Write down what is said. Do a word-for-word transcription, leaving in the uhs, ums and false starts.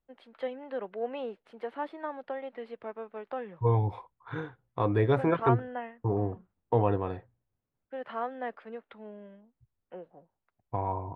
진짜 힘들어. 몸이 진짜 사시나무 떨리듯이 발발발 떨려. 어. 아, 내가 그리고 생각한, 다음날, 어, 응. 어, 말해, 말해. 그리고 다음날 근육통 오고. 아,